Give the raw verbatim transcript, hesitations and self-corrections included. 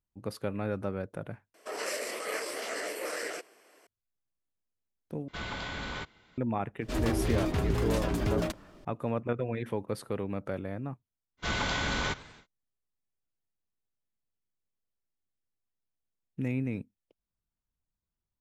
Focus करना ज़्यादा बेहतर है। तो मार्केट प्लेस से आती है तो मतलब आपका मतलब तो वहीं फोकस करूँ मैं पहले, है ना? नहीं नहीं।